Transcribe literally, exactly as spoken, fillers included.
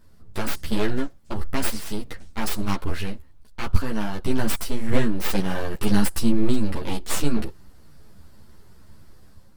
Caspienne au Pacifique à son apogée après la dynastie Yuan, c'est la dynastie Ming et Qing.